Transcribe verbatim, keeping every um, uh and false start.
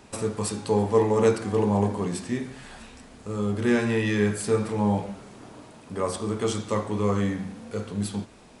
Pa se to vrlo retko i vrlo malo koristi. Grejanje je centralno gradsko, da kažem, tako da i, eto, mi smo